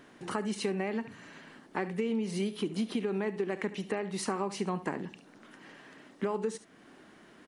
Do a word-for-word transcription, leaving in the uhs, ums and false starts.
traditionnelle Agde Music, dix kilomètres de la capitale du Sahara occidental. Lors de